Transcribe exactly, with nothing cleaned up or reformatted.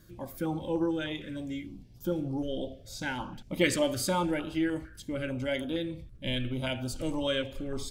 our film overlay, and then the film roll sound. Okay, so I have the sound right here. Let's go ahead and drag it in. And we have this overlay, of course,